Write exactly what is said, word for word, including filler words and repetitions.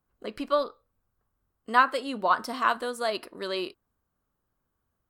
Like, people, not that you want to have those, like, really